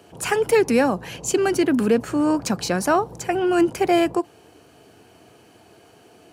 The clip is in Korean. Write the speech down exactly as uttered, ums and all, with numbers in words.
창틀도요. 신문지를 물에 푹 적셔서 창문 틀에 꾹